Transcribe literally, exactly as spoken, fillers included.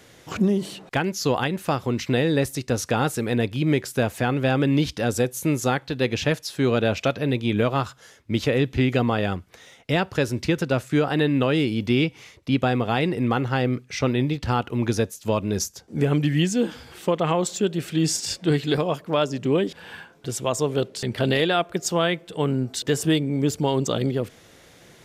nicht. Ganz so einfach und schnell lässt sich das Gas im Energiemix der Fernwärme nicht ersetzen, sagte der Geschäftsführer der Stadtenergie Lörrach, Michael Pilgermeier. Er präsentierte dafür eine neue Idee, die beim Rhein in Mannheim schon in die Tat umgesetzt worden ist. Wir haben die Wiese vor der Haustür, die fließt durch Lörrach quasi durch. Das Wasser wird in Kanäle abgezweigt und deswegen müssen wir uns eigentlich auf